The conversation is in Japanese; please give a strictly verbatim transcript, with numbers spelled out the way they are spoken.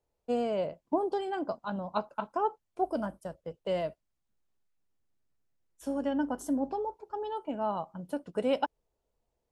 で、本当になんかあのあ赤っぽくなっちゃってて、そうで、なんか私もともと髪の毛があのちょっとグレー